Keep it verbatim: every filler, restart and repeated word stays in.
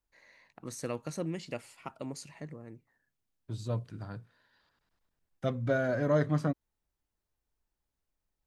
بس لو كسب ماشي، ده في حق مصر حلو يعني. بالظبط ده حقيقي. طب آه، ايه رايك مثلا